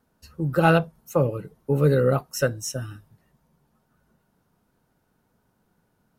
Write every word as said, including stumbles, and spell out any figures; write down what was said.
who galloped forward over the rocks and sand.